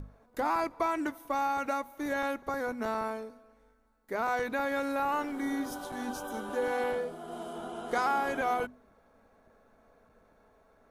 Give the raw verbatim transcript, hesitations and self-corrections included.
Call upon the Father for help on your night. Guide on your along these streets today. Guide all.